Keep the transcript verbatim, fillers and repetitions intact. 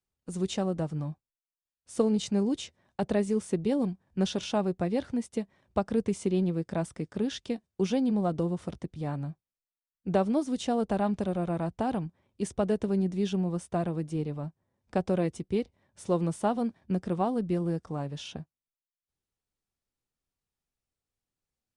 звучало давно. Солнечный луч отразился белым на шершавой поверхности, покрытой сиреневой краской крышки уже немолодого фортепиано. Давно звучало тарам-тарарара-тарам из-под этого недвижимого старого дерева, которое теперь, словно саван, накрывало белые клавиши.